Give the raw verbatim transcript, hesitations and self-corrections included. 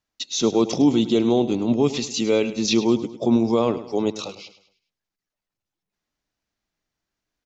Se retrouvent également de nombreux festivals désireux de promouvoir le court-métrage.